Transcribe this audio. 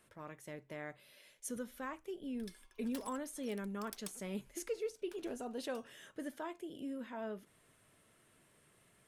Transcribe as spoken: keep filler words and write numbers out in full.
products out there. So the fact that you've, and you honestly, and I'm not just saying this because you're speaking to us on the show, but the fact that you have